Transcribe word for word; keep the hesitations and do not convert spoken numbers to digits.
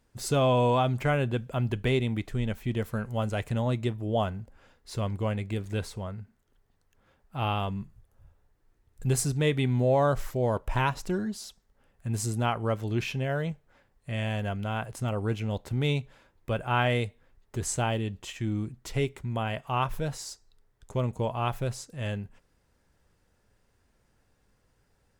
So I'm trying to, de- I'm debating between a few different ones. I can only give one, so I'm going to give this one. Um, and this is maybe more for pastors, and this is not revolutionary, and I'm not, it's not original to me, but I decided to take my office, quote unquote office, and